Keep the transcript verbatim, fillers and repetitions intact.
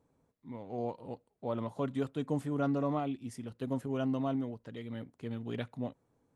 O, o- o a lo mejor yo estoy configurándolo mal y si lo estoy configurando mal me gustaría que me, que me pudieras como